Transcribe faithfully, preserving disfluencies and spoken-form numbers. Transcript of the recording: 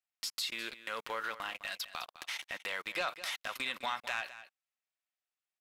to no borderline as well. And there we go. Now, if we didn't want that